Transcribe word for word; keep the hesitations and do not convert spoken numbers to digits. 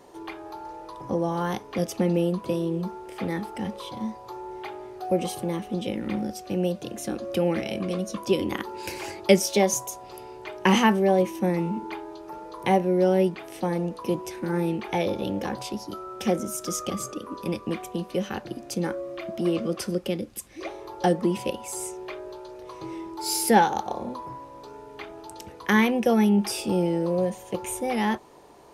a lot. That's my main thing. FNAF Gacha. Or just FNAF in general. That's my main thing. So don't worry, I'm gonna keep doing that. It's just, I have really fun. I have a really fun, good time editing Gacha Heat. Because it's disgusting. And it makes me feel happy to not be able to look at its ugly face. So, I'm going to fix it up.